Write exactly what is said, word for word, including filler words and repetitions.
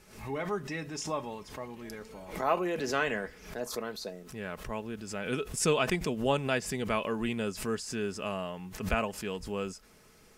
Whoever did this level, it's probably their fault. Probably a designer. That's what I'm saying. Yeah, probably a designer. So I think the one nice thing about Arenas versus um, the Battlefields was